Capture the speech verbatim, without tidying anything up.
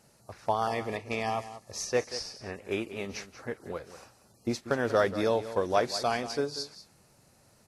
a five and a half, a six, and an eight inch print width. These printers are ideal for life sciences,